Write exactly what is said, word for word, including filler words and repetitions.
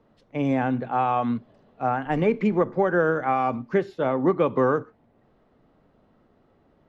and um, uh, an A P reporter, um, Chris uh, Rugaber,